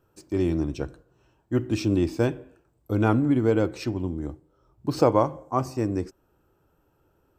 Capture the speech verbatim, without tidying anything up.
yayınlanacak. Yurt dışında ise önemli bir veri akışı bulunmuyor. Bu sabah Asya Endeksi